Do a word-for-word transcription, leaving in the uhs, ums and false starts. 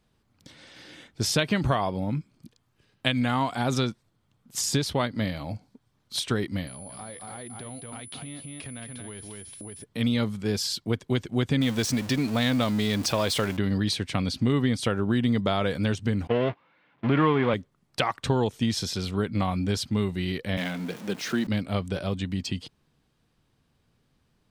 The second problem, and now as a cis white male, straight male, I, I don't, I, don't, I can't, I can't connect, connect with, with with any of this with, with with any of this, and it didn't land on me until I started doing research on this movie and started reading about it. And there's been whole, literally like doctoral theses written on this movie and the treatment of the L G B T Q